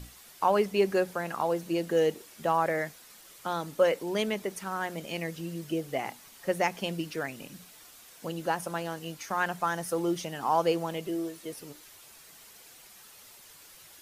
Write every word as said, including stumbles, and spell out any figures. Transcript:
always be a good friend, always be a good daughter, um, but limit the time and energy you give that, because that can be draining. When you got somebody on you trying to find a solution and all they want to do is just